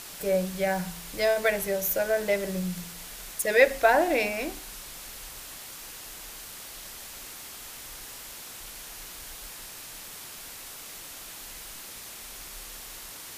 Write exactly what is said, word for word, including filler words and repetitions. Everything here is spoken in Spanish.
Ok, ya, ya me apareció solo leveling. Se ve padre, ¿eh?